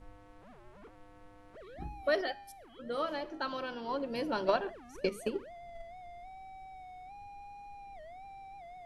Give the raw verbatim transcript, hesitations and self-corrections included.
Pois é, tu mudou, né? Tu tá morando onde mesmo agora? Esqueci.